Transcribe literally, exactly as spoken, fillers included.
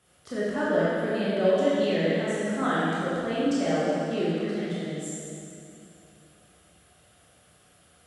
To the public, for the indulgent ear it has inclined to a plain tale with few pretensions.